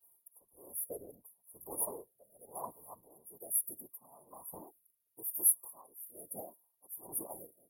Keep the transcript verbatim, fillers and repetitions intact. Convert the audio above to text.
Fällen verbunden. Wenn eine Marke haben, wo Sie das digital machen, ist es preiswerter, als wenn Sie eine